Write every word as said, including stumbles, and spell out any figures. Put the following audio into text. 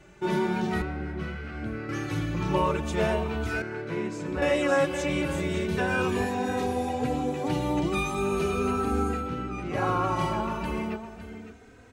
Morče, ty jsi nejlepší přítel můj. Já